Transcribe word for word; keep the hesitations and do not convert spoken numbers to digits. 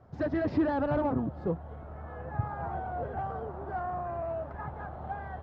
Se ci riuscirei per la Roma Ruzzo.